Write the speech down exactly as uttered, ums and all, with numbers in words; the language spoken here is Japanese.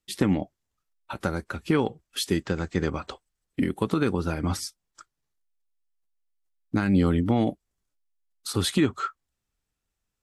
しても働きかけをしていただければということでございます。何よりも組織力、